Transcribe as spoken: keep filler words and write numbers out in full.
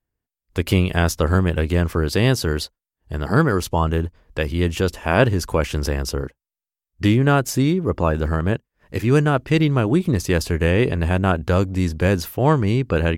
The king asked the hermit again for his answers, and the hermit responded that he had just had his questions answered. "Do you not see," replied the hermit, "if you had not pitied my weakness yesterday and had not dug these beds for me, but had